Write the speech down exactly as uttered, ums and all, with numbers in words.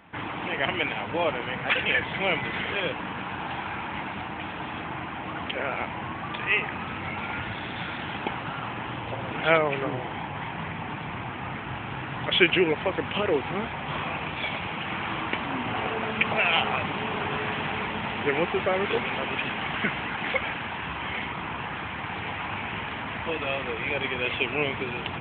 Nigga, I'm in that water, nigga. I can't swim, but shit. God damn. Oh, hell no. I should drill a fucking puddle, huh? Then what's this article? Hold on, hold on. You gotta get that shit room because it's